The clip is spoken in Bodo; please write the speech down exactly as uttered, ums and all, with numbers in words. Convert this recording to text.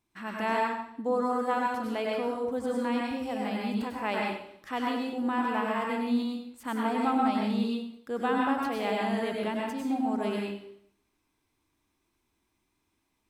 हागा बर' राव थुनलाइखौ फोजौनाय फेहेरनायनि थाखाय खालि कुमार लाहारीनि साननाय मावनायनि गोबां बाथ्रायानो रेबगान्थि महरै